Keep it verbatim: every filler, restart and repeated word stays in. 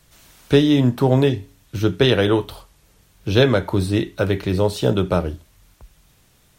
Payez une tournée, je payerai l'autre. J'aime à causer avec les anciens de Paris.